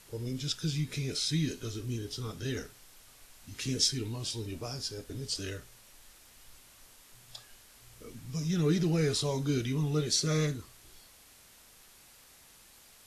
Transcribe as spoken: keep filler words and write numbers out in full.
I mean, just because you can't see it doesn't mean it's not there. You can't see the muscle in your bicep, and it's there. But, you know, either way, it's all good. You want to let it sag?